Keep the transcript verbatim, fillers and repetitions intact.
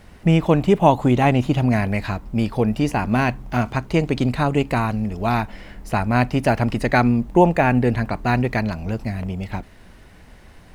มีคนที่พอคุยได้ในที่ทำงานไหมครับมีคนที่สามารถพักเที่ยงไปกินข้าวด้วยกันหรือว่าสามารถที่จะทำกิจกรรมร่วมกันเดินทางกลับบ้านด้วยกันหลังเลิกงานมีไหมครับ